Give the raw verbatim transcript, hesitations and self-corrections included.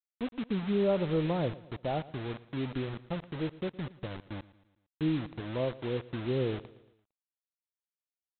What would you do out of her life if afterwards she would be in comfortable circumstances, free to love where she willed?